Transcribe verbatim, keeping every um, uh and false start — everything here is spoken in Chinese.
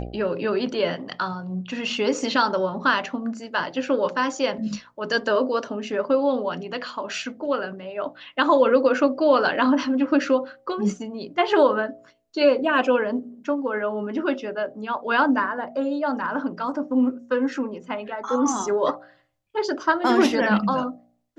有有一点，嗯，就是学习上的文化冲击吧。就是我发现嗯我的德国同学会问我你的考试过了没有，然后我如果说过了，然后他们就会说恭嗯喜你。但是我们这亚洲人、中国人，我们就会觉得你要我要拿了 A，要拿了很高的分分数，你才应该恭喜哦，我。但是他们就嗯，会觉得，是的，是的。哦。